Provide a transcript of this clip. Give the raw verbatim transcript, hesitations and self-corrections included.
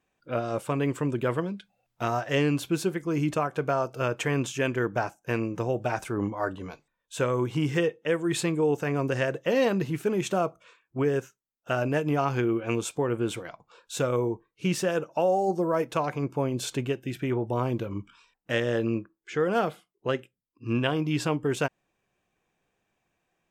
uh, funding from the government. Uh, and specifically, he talked about uh, transgender bath and the whole bathroom argument. So he hit every single thing on the head, and he finished up with uh, Netanyahu and the support of Israel. So he said all the right talking points to get these people behind him. And sure enough, like ninety some percent